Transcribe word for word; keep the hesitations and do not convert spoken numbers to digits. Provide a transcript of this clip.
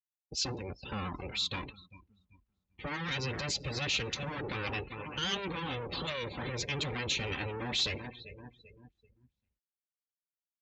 something that's hard to understand. Prayer as a disposition toward God, an ongoing plea for His intervention and mercy.